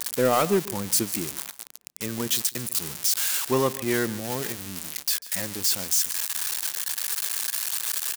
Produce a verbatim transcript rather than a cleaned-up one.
There are other points of view in which its influence will appear more immediate and decisive.